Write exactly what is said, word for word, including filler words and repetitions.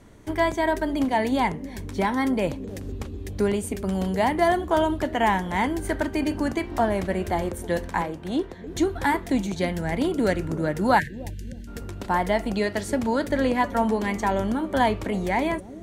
ke acara penting kalian? Jangan deh. Tulis si pengunggah dalam kolom keterangan seperti dikutip oleh beritahits dot i d Jumat tujuh Januari dua ribu dua puluh dua. Pada video tersebut terlihat rombongan calon mempelai pria yang